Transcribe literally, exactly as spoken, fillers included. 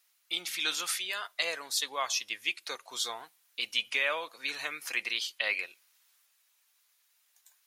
In filosofia era un seguace di Victor Cousin e di Georg Wilhelm Friedrich Hegel.